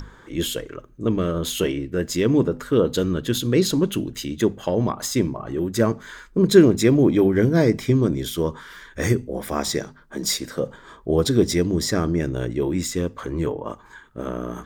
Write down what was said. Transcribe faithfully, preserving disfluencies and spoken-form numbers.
雨水了。那么水的节目的特征呢，就是没什么主题，就跑马、信马由缰。那么这种节目有人爱听吗？你说，哎，我发现很奇特，我这个节目下面呢有一些朋友啊，呃，